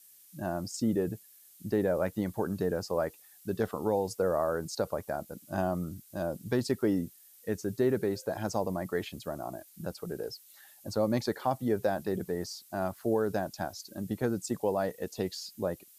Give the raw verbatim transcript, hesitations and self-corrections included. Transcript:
um, seeded data, like the important data. So like the different roles there are and stuff like that. But um, uh, basically, it's a database that has all the migrations run on it. That's what it is. And so it makes a copy of that database uh, for that test. And because it's SQLite, it takes like